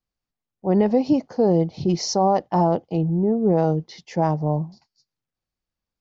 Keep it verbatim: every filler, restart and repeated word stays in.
Whenever he could, he sought out a new road to travel.